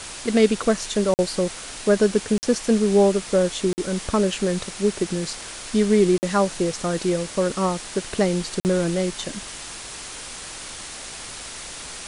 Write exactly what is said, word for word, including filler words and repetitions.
It may be questioned also whether the consistent reward of virtue and punishment of wickedness be really the healthiest ideal for an art that claims to mirror nature.